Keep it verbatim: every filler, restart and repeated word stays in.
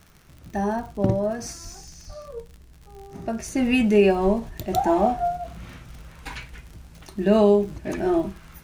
Tapos, pag sa video, ito. Hello? Hello?